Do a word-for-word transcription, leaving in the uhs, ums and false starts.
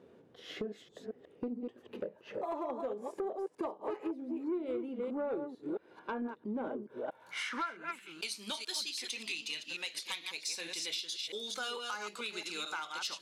Just a hint of ketchup. Oh, stop, stop. That is really gross. And no. Shrove is not the secret ingredient that makes pancakes so delicious, although I agree with you about the chocolate.